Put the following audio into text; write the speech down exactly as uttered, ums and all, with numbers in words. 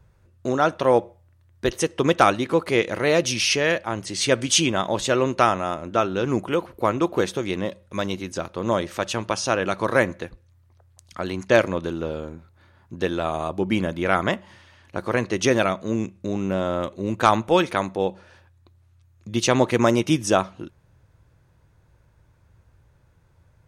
un altro pezzetto metallico che reagisce, anzi si avvicina o si allontana dal nucleo quando questo viene magnetizzato. Noi facciamo passare la corrente all'interno del, della bobina di rame, la corrente genera un, un, un campo, il campo diciamo che magnetizza